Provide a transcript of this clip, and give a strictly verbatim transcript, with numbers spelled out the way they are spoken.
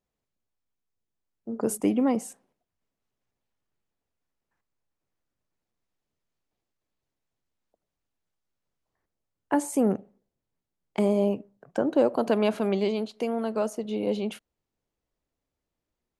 Gostei demais. Assim, é, tanto eu quanto a minha família, a gente tem um negócio de a gente